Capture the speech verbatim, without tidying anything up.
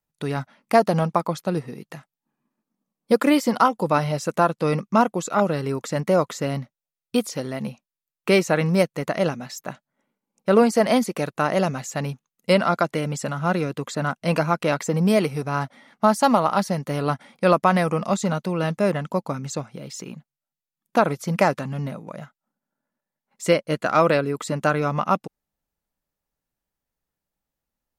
rajattuja, käytännön pakosta lyhyitä. Jo kriisin alkuvaiheessa tartuin Marcus Aureliuksen teokseen Itselleni, keisarin mietteitä elämästä, ja luin sen ensi kertaa elämässäni, en akateemisena harjoituksena enkä hakeakseni mielihyvää, vaan samalla asenteella, jolla paneudun osina tulleen pöydän kokoamisohjeisiin. Tarvitsin käytännön neuvoja. Se, että Aureliuksen tarjoama apu